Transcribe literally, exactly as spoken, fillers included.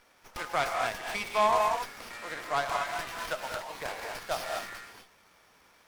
We're going to fry feed balls. We're going to fry all kinds of stuff. Okay, stuff.